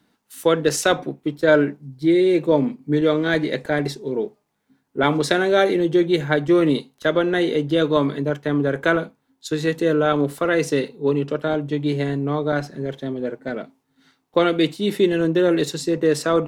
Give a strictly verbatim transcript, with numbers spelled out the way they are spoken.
fodde sappo piccal jeegom millionaji e kalis euro. Laamu Senegal ina jogi ha joni cabannayi e jeegom e nder temedere kala. Société laamu Français woni Total jogi hen nogas e nder temedere kala. Kono be ciifino no ndiral e société Saudi